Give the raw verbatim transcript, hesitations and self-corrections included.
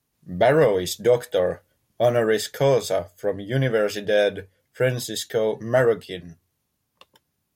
Barrow is Doctor Honoris Causa from Universidad Francisco Marroquin.